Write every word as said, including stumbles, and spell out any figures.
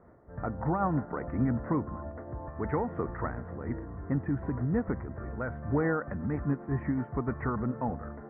A groundbreaking improvement, which also translates into significantly less wear and maintenance issues for the turbine owner.